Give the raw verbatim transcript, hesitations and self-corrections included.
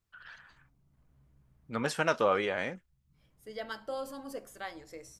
No me suena todavía, ¿eh? Se llama Todos somos extraños, es.